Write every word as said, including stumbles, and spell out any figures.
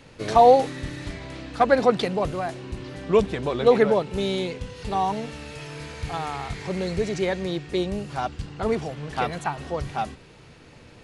เขาเขาเป็นคนเขียนบทด้วยร่วมเขียนบทเลยร่วมเขียนบทมีน้องคนหนึ่งที่ จี ที เอส มีปิ๊งแล้วก็มีผมเขียนกันสามคนครับ